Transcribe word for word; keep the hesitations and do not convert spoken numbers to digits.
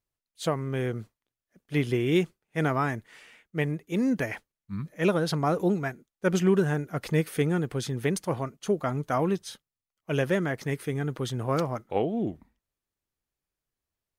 som øh, blev læge hen ad vejen. Men inden da, mm. allerede som meget ung mand, der besluttede han at knække fingrene på sin venstre hånd to gange dagligt, og lade være med at knække fingrene på sin højre hånd. Oh.